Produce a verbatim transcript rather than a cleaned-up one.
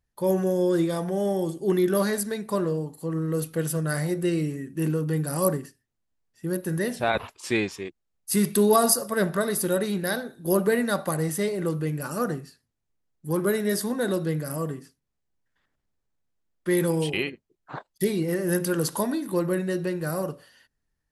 como digamos, unir los X-Men con, lo- con los personajes de, de los Vengadores. ¿Sí me O entendés? sea, sí, sí. Si tú vas, por ejemplo, a la historia original, Wolverine aparece en los Vengadores. Wolverine es uno de los Vengadores. Pero Sí. sí, eh, dentro de los cómics, Wolverine es Vengador.